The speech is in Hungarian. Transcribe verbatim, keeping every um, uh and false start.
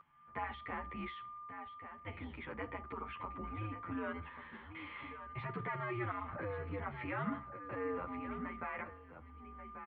táskát is, nekünk is a detektoros kapunk külön. És hát utána jön a, jön a film, a film így nagyvára.